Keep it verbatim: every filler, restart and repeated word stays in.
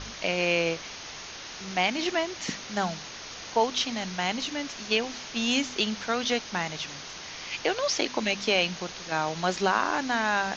é, management, não, coaching and management, e eu fiz em project management. Eu não sei como é que é em Portugal, mas lá na,